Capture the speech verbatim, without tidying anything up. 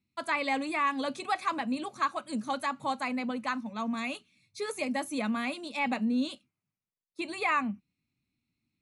พอใจแล้วหรือยังเราคิดว่าทำแบบนี้ลูกค้าคนอื่นเขาจะพอใจในบริการของเราไหมชื่อเสียงจะเสียไหมมีแอร์แบบนี้คิดหรือยัง